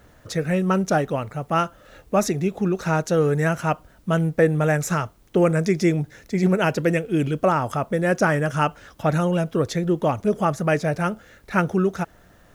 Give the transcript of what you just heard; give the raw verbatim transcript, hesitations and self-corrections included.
เช็คให้มั่นใจก่อนครับว่าว่าสิ่งที่คุณลูกค้าเจอเนี่ยครับมันเป็นแมลงสาบตัวนั้นจริงๆจริงๆมันอาจจะเป็นอย่างอื่นหรือเปล่าครับไม่แน่ใจนะครับขอทางโรงแรมตรวจเช็คดูก่อนเพื่อความสบายใจทั้งทางคุณลูกค้า